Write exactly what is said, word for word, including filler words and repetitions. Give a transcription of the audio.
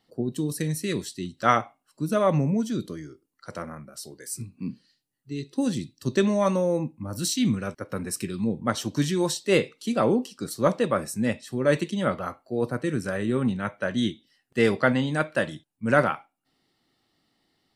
校長先生をしていた福沢桃十という方なんだそうです。うんうん、で、当時とてもあの貧しい村だったんですけれども、まあ植樹をして木が大きく育てばですね、将来的には学校を建てる材料になったり、でお金になったり、村が